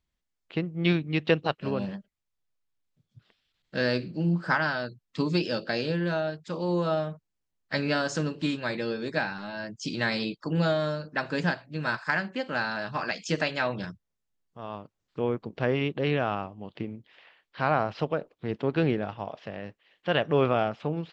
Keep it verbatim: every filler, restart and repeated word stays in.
khiến như như chân thật luôn. Ờ, ờ, cũng khá là thú vị ở cái ờ, chỗ ờ, anh uh, Song Joong Ki ngoài đời với cả chị này cũng ờ, đám cưới thật, nhưng mà khá đáng tiếc là họ lại chia tay nhau nhỉ. Ờ, tôi cũng thấy đây là một tin khá là sốc ấy, vì tôi cứ nghĩ là họ sẽ rất đẹp đôi và sống